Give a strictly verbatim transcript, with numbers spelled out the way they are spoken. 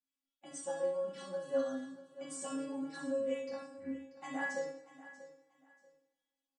And somebody will become a villain, and somebody will become a victim. And that's it. And that's it. And that's it.